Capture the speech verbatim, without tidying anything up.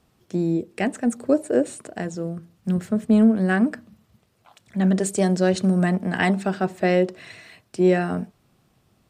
die ganz, ganz kurz ist, also nur fünf Minuten lang, damit es dir in solchen Momenten einfacher fällt, dir